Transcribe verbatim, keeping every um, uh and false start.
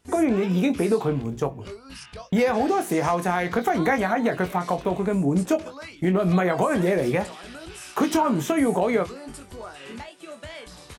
嗰樣嘢已經俾到佢滿足。而係好多時候就係佢忽然間有一日佢發覺到佢嘅滿足原來唔係由嗰樣嘢嚟嘅，佢再唔需要嗰樣。